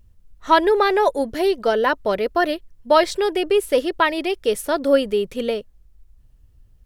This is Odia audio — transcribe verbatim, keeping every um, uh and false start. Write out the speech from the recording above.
ହନୁମାନ ଉଭେଇ ଗଲା ପରେ ପରେ, ବୈଷ୍ଣୋଦେବୀ ସେହି ପାଣିରେ କେଶ ଧୋଇ ଦେଇଥିଲେ ।